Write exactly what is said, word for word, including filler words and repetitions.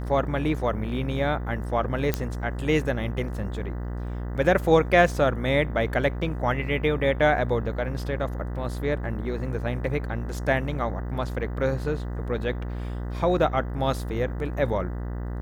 formally for millennia and formally since at least the nineteenth century. Weather forecasts are made by collecting quantitative data about the current state of atmosphere and using the scientific understanding of atmospheric processes to project how the atmosphere will evolve.